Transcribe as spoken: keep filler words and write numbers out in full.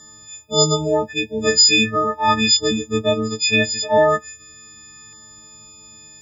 Well, the more people that see her, obviously, the better the chances are.